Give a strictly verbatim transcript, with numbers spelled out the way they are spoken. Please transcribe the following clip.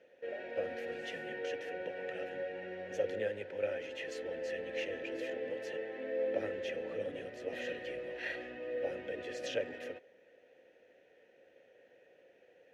Pan twoim cieniem przed twym bokoprawem. Za dnia nie porazi cię słońce, ni księżyc wśród nocy. Pan cię ochroni od zła wszelkiego. Pan będzie strzegł twego